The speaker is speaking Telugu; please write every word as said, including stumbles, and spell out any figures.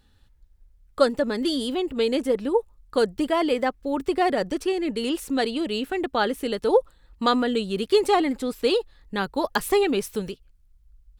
కొంతమంది ఈవెంట్ మేనేజర్లు కొద్దిగా లేదా పూర్తిగా రద్దు చేయని డీల్స్ మరియు రిఫండ్ పాలసీలతో మమ్మల్ని ఇరికించాలని చూస్తే నాకు అసహ్యమేస్తుంది.